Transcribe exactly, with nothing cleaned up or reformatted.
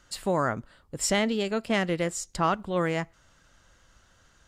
Forum with San Diego candidates Todd Gloria